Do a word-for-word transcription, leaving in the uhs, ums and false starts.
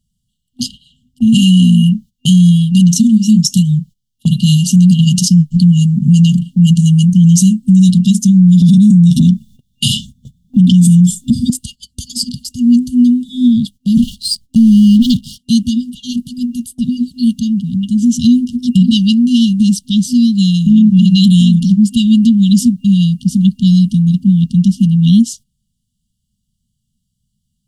Y, y bueno, sí me hubiese gustado, porque siento que los gatos son como de menor mantenimiento, no sé, uno de capaz tú mejor en un mejor. Entonces, justamente nosotros también tenemos perros. Y bueno, y también para darte contexto, vivo en el campo, entonces hay un poquito también de, de espacio de manera, y justamente por eso eh, pues hemos podido tener como tantos animales.